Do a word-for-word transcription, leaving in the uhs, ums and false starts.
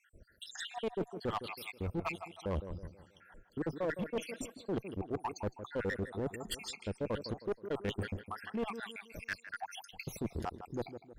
그래서